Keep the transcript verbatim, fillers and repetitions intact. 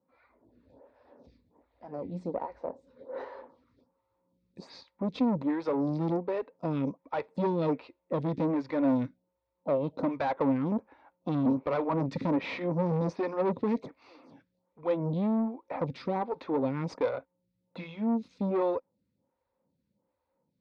and they're easy to access. Switching gears a little bit, um, I feel like everything is going to all come back around, um, but I wanted to kind of shoehorn this in really quick. When you have traveled to Alaska, do you feel